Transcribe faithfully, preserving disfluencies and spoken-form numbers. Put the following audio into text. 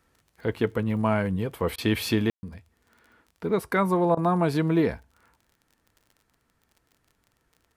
Как я понимаю, нет во всей Вселенной. Ты рассказывала нам о Земле.